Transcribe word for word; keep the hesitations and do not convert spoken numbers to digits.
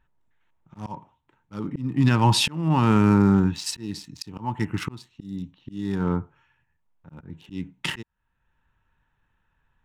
Alors, bah, oui, une, une invention, euh, c'est c'est- c'est vraiment quelque chose qui, qui est, euh, euh, qui est créé